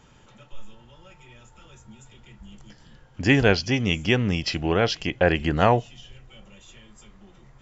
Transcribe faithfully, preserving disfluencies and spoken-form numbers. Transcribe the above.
день рождения генные чебурашки оригинал